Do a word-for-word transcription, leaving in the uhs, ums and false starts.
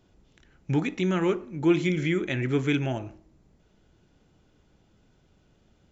Bukit Timah Road Goldhill View and Rivervale Mall